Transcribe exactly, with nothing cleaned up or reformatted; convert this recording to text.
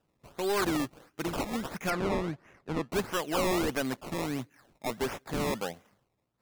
authority, but he seems to come in in a different way than the king of this parable.